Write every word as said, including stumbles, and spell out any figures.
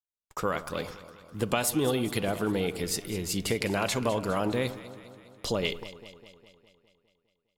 correctly. The best meal you could ever make is, is you take a Nacho Bel Grande plate,